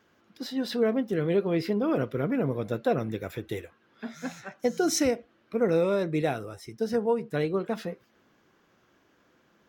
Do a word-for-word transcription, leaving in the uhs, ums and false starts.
Entonces yo seguramente lo miré como diciendo, bueno, pero a mí no me contrataron de cafetero. Entonces, pero lo debo haber mirado así. Entonces voy, traigo el café.